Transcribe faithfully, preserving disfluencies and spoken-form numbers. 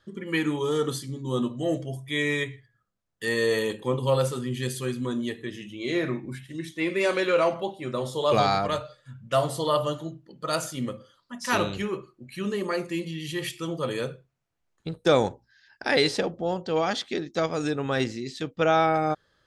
o primeiro ano, segundo ano bom, porque é, quando rola essas injeções maníacas de dinheiro, os times tendem a melhorar um pouquinho, dar um solavanco Claro, para dar um solavanco para cima. Mas, cara, o que sim. o, o que o Neymar entende de gestão, tá ligado? Então, ah, esse é o ponto. Eu acho que ele tá fazendo mais isso para